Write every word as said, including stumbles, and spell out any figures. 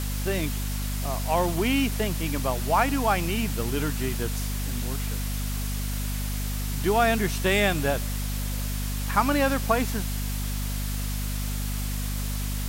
think, uh, are we thinking about, why do I need the liturgy that's in worship? Do I understand that, how many other places